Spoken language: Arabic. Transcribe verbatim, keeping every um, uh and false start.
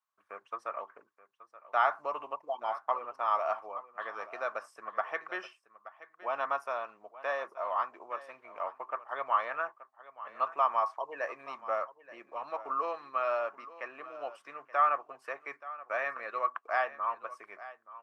في مسلسل او فيلم. ساعات برضو بطلع مع اصحابي مثلا على قهوه حاجه زي كده، بس ما بحبش وانا مثلا مكتئب او عندي اوفر ثينكينج او افكر في حاجه معينه ان اطلع مع اصحابي، لاني بيبقى هم كلهم بيتكلموا مبسوطين وبتاع وانا بكون ساكت فاهم، يا دوبك قاعد معاهم بس كده.